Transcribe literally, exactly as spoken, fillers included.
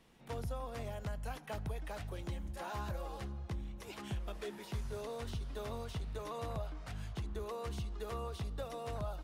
Pozoe anataka kweka kwenye mtaro. My baby she do, she do, she do, she do, she do, she do.